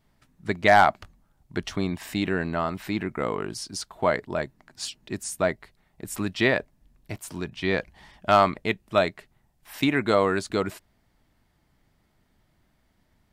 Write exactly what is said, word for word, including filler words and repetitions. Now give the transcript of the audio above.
the gap between theater and non-theater goers is quite like, it's like, it's legit. It's legit. Um, it like theater goers go to th-